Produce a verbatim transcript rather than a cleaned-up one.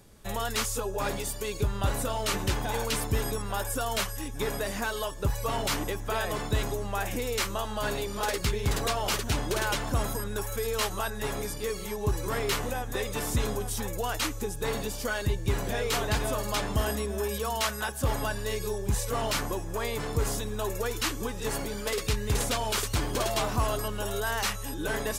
Money, so why you speaking my tone? If you ain't speaking my tone, get the hell off the phone. If I don't think on my head, my money might be wrong. Where I come from the field, my niggas give you a grade. They just see what you want, cause they just trying to get paid. I told my money we on, I told my nigga we strong. But we ain't pushing no weight, we just be making these songs. Put my heart on the line, learn that